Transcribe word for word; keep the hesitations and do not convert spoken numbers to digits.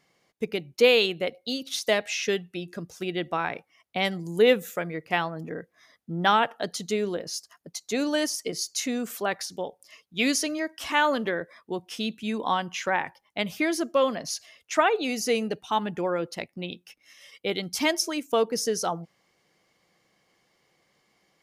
Pick a day that each step should be completed by and live from your calendar, not a to-do list. A to-do list is too flexible. Using your calendar will keep you on track. And here's a bonus. Try using the Pomodoro technique. It intensely focuses on